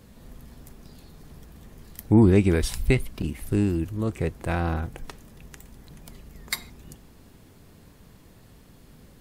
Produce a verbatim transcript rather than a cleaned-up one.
Ooh, they give us fifty food. Look at that.